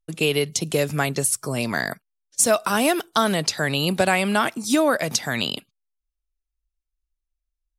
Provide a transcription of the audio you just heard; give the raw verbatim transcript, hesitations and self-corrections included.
obligated to give my disclaimer. So I am an attorney, but I am not your attorney.